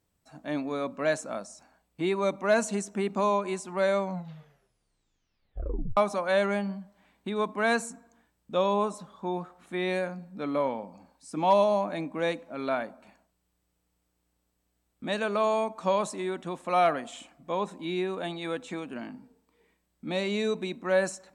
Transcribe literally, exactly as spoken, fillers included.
and will bless us. He will bless his people Israel, house of Aaron. He will bless those who fear the Lord, small and great alike. May the Lord cause you to flourish, both you and your children. May you be blessed